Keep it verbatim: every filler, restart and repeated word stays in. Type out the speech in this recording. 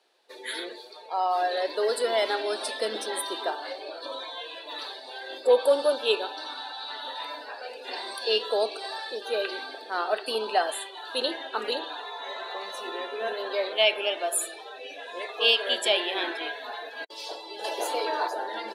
और दो जो है ना वो चिकन चीज़ टिक्का। कोक कौन कौन पिएगा? एक कोक एक ही आएगी। हाँ, और तीन ग्लास पीनी अम्बी कौन सी? रेगुलर रेगुलर बस एक ही चाहिए। हाँ जी।